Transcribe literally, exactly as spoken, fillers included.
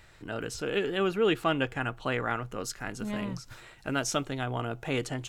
notice. So it, it was really fun to kind of play around with those kinds of yeah. things. And that's something I want to pay attention